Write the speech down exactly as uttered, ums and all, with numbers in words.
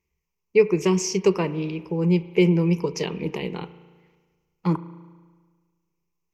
よく雑誌とかに、こう、日編のみこちゃんみたいな、あ